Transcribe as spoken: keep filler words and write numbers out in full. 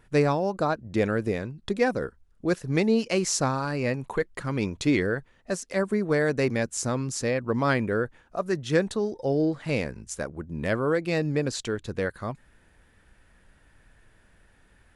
They all got dinner then together, with many a sigh and quick-coming tear, as everywhere they met some sad reminder of the gentle old hands that would never again minister to their comfort.